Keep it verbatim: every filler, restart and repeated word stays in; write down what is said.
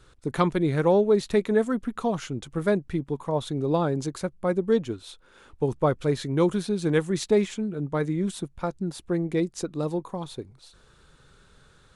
The company had always taken every precaution to prevent people crossing the lines except by the bridges, both by placing notices in every station and by the use of patent spring gates at level crossings.